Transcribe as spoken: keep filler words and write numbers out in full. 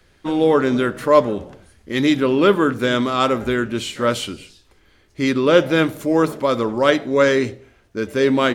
the Lord in their trouble, and he delivered them out of their distresses. He led them forth by the right way, that they might